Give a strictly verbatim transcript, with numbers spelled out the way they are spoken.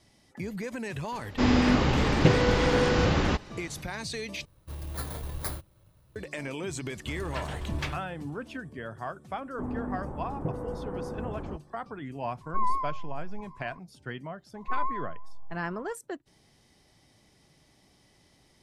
You've given it hard. It's Passage and Elizabeth Gearhart. I'm Richard Gearhart, founder of Gearhart Law, a full-service intellectual property law firm specializing in patents, trademarks, and copyrights. And I'm Elizabeth.